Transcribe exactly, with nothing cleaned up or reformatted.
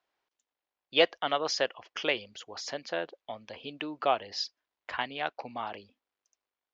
Yet another set of claims was centered on the Hindu goddess Kanya Kumari.